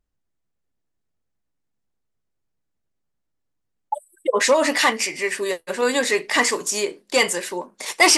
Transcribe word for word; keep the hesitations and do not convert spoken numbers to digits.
有时候是看纸质书，有时候就是看手机电子书。但是